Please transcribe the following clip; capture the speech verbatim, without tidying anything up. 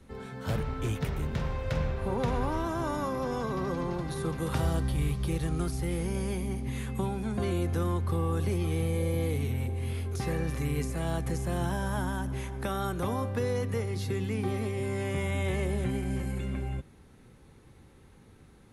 हर एक दिन हो सुबह की किरणों से उम्मीदों को लिए चलती साथ साथ कानों पे देश लिए।